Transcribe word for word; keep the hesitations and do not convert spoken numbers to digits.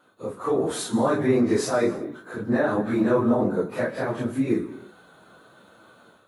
Of course, my being disabled could now be no longer kept out of view.